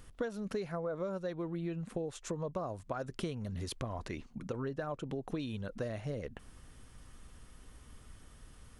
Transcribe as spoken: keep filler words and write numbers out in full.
Presently, however, they were reinforced from above by the king and his party, with the redoubtable queen at their head.